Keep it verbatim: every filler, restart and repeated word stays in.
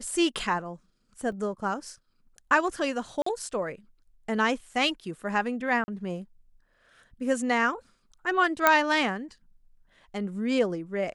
"Sea cattle," said Little Klaus. "I will tell you the whole story, and I thank you for having drowned me, because now I'm on dry land and really rich."